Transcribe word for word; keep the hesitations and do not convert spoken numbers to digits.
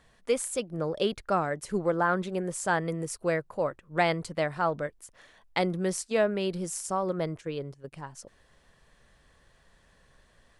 This signal, eight guards who were lounging in the sun in the square court ran to their halberts, and Monsieur made his solemn entry into the castle.